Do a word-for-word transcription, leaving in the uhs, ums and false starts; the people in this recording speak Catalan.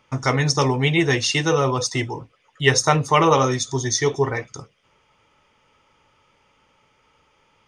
Tancaments d'alumini d'eixida de vestíbul, i estan fora de la disposició correcta.